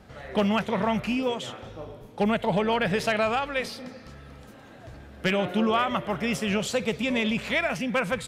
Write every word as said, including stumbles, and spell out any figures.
con nuestros ronquidos, con nuestros olores desagradables. Pero tú lo amas porque dice, yo sé que tiene ligeras imperfecciones.